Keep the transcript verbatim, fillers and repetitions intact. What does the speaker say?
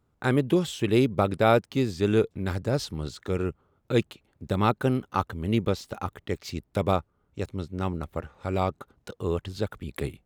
اَمہِ دۄہ سُلیے بغداد کِس ضِلعہٕ نہداہَس منٛز کٔر أکۍ دھماکَن اکھ مِنی بس تہٕ اکھ ٹیکسی تباہ، یَتھ منٛز نَو نفر ہلاک تہٕ ٲٹھ زخمی گٔیہِ۔